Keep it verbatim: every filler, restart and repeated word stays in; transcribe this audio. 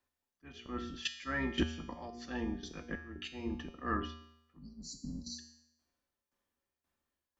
This was the strangest of all things that ever came to earth from the space.